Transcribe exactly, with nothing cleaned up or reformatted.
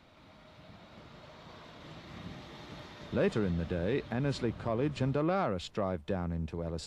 Later in the day, Ennersley College and Alaris drive down into Ellison.